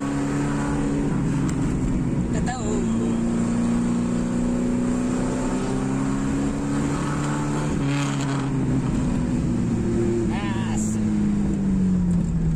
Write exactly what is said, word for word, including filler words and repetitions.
Nggak tahu.